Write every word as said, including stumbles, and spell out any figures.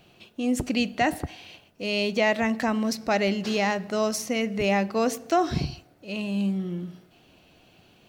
inscritas. Eh, ya arrancamos para el día doce de agosto en,